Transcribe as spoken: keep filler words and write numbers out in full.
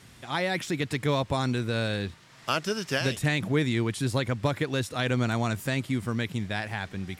I actually get to go up onto the onto the tank. the tank with you, which is like a bucket list item, and I want to thank you for making that happen because